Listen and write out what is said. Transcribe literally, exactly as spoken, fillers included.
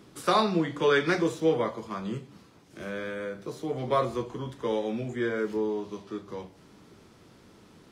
psalmu i kolejnego słowa, kochani. To słowo bardzo krótko omówię, bo to tylko